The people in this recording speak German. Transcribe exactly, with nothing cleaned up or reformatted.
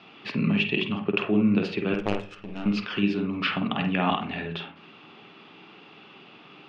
Abschließend möchte ich noch betonen, dass die weltweite Finanzkrise nun schon ein Jahr anhält.